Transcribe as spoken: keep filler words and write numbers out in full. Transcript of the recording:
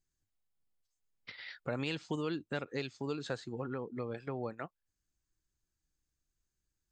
Para mí el fútbol, el fútbol, o sea, si vos lo, lo ves lo bueno.